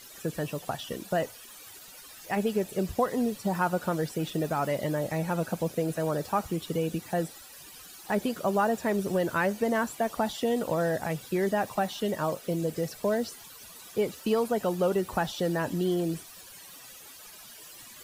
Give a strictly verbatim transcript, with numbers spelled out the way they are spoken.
existential question. But I think it's important to have a conversation about it. And I, I have a couple things I want to talk through today, because I think a lot of times when I've been asked that question, or I hear that question out in the discourse, it feels like a loaded question that means